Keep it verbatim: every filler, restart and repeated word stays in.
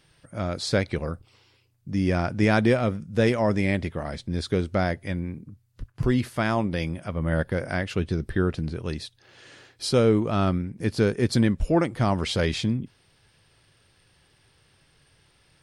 uh, secular, the uh, the idea of they are the Antichrist, and this goes back in pre-founding of America, actually to the Puritans at least. So um, it's a it's an important conversation.